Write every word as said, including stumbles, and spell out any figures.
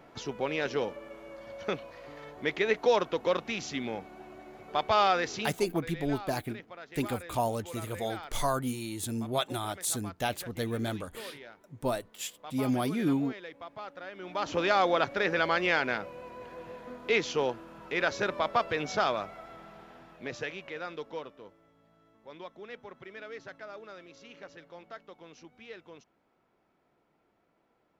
suponía yo. Me quedé corto, cortísimo. Papá de cinco. I think when people look back and think of college, they think of all parties and whatnots, and that's what they remember. But the N Y U... Papá, tráeme un vaso de agua a las tres de la mañana. Eso era ser papá, pensaba. Me seguí quedando corto. Cuando acuné por primera vez a cada una de mis hijas, el contacto con su piel, con su...